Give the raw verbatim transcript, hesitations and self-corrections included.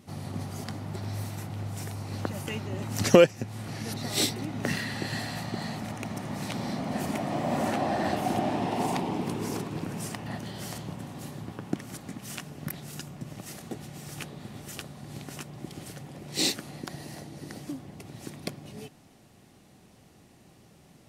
J'essaie de... Ouais. de changer.